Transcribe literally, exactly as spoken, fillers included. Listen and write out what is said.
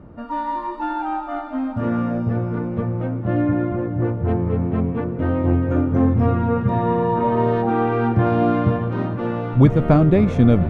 With the foundation of